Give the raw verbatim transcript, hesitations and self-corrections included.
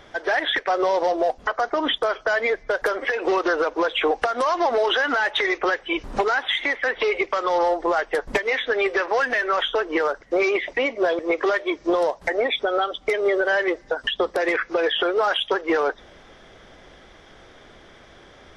А дальше по-новому. А потом, что останется, в конце года заплачу. По-новому уже начали платить. У нас все соседи по-новому платят. Конечно, недовольные, но что делать? Мне и стыдно не платить, но, конечно, нам всем не нравится, что тариф большой. Ну а что делать?